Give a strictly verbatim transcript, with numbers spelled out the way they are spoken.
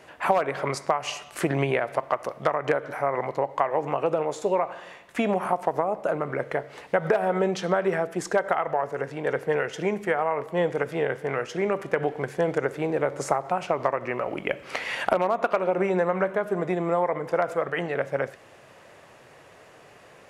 حوالي خمسة عشر بالمئة فقط درجات الحرارة المتوقعة العظمى غدا والصغرى في محافظات المملكة. نبدأها من شمالها في سكاكا أربعة وثلاثين إلى اثنين وعشرين، في عرار اثنين وثلاثين إلى اثنين وعشرين، وفي تبوك من اثنين وثلاثين إلى تسعة عشر درجة مئوية. المناطق الغربية من المملكة في المدينة المنورة من ثلاثة وأربعين إلى ثلاثين.